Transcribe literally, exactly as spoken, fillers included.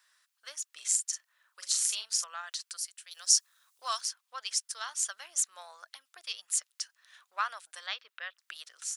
This beast, which seemed so large to Citrinus, was what is to us a very small and pretty insect, one of the ladybird beetles.